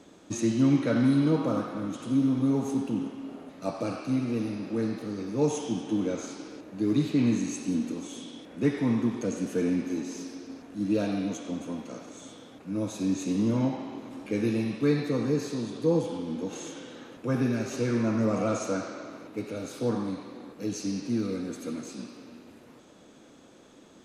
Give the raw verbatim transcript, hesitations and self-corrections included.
Enseñó un camino para construir un nuevo futuro a partir del encuentro de dos culturas de orígenes distintos, de conductas diferentes y de ánimos confrontados. Nos enseñó que del encuentro de esos dos mundos puede nacer una nueva raza que transforme el sentido de nuestra nación.